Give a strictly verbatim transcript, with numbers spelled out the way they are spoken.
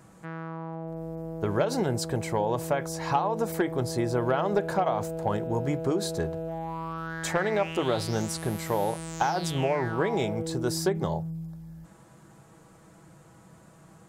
The resonance control affects how the frequencies around the cutoff point will be boosted. Turning up the resonance control adds more ringing to the signal.